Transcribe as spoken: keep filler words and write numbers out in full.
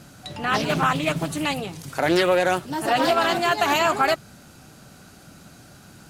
नालियाँ वालियाँ कुछ नहीं है। खरंजे वगैरह खरंजे वगैरह तो है खड़े